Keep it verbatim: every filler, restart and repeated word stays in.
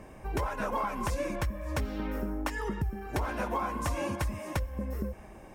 One one G, one one G.